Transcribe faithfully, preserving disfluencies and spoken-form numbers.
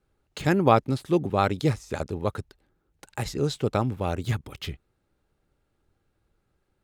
کھٮ۪ن واتنس لوٚگ واریاہ زیادٕ وقت تہٕ اسہ ٲس توٚتام واریاہ بوچھِ ۔